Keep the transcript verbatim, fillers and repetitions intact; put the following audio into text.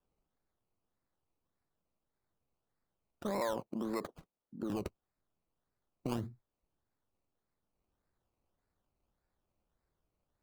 اه بالظبط بالظبط. مم.